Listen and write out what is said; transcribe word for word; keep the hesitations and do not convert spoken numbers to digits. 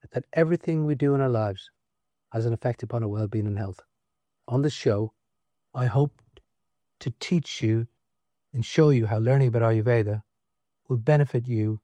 that everything we do in our lives has an effect upon our well-being and health. On this show, I hope to teach you and show you how learning about Ayurveda will benefit you